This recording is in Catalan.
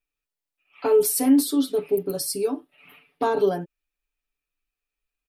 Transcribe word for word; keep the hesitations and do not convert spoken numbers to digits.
Els censos de població parlen